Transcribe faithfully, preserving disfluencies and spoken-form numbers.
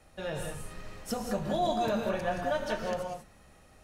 そっか、防具がこれなくなっちゃう可能性。